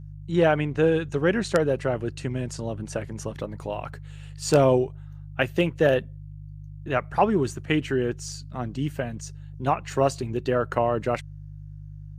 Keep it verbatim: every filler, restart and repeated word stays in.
Yeah, I mean, the, the Raiders started that drive with two minutes and eleven seconds left on the clock. So I think that that probably was the Patriots on defense not trusting that Derek Carr, Josh